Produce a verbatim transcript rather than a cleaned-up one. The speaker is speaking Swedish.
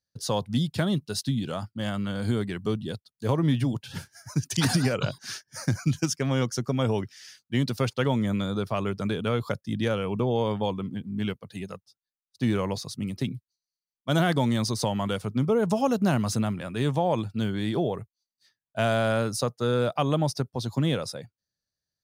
sa att vi kan inte styra med en högre budget. Det har de ju gjort tidigare. Det ska man ju också komma ihåg. Det är ju inte första gången det faller, utan det, det har ju skett tidigare. Och då valde Miljöpartiet att styra och låtsas som ingenting. Men den här gången så sa man det för att nu börjar valet närma sig nämligen. Det är val nu i år. Eh, så att eh, alla måste positionera sig.